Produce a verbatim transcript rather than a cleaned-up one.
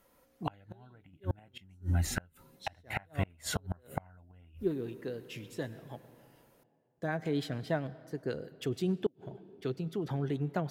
I am already imagining myself at a cafe somewhere far away. 又有一个矩阵了、哦、大家可以想象这个酒精度、哦、酒精度从零到